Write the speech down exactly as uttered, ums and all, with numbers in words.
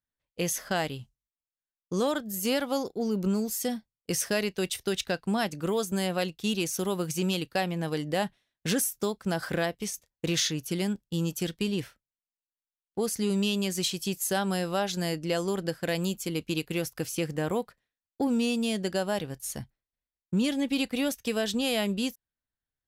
Эсхари. Лорд Зервал улыбнулся. Эсхари точь-в-точь как мать, грозная валькирия суровых земель каменного льда, жесток, нахрапист, решителен и нетерпелив. После умения защитить самое важное для лорда-хранителя перекрестка всех дорог – умение договариваться. Мир на перекрестке важнее амбиций.